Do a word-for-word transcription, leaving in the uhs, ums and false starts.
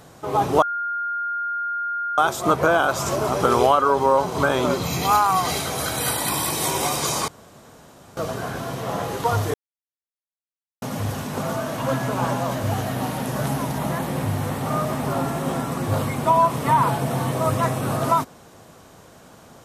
Blast in the past up in Waterboro, Maine. Wow.